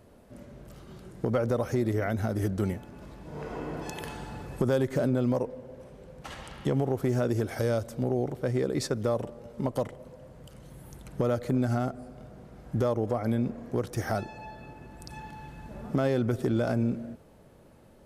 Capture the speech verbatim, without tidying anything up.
وبعد رحيله عن هذه الدنيا، وذلك أن المرء يمر في هذه الحياة مرور، فهي ليست دار مقر ولكنها دار ضعن وارتحال، ما يلبث إلا أن